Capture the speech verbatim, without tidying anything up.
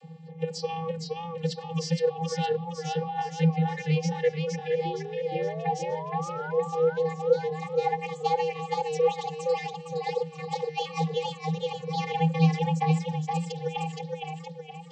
It's, uh, it's, uh, it's called the It's called the Run. Run. I think people are going to be excited. Be excited.